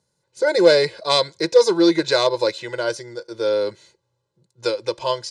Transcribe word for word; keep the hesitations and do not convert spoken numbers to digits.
So anyway, um, it does a really good job of like humanizing the the the, the punks.